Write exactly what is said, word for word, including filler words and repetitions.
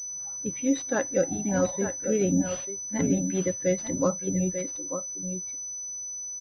If you start your emails with greetings, let me be the first to welcome you to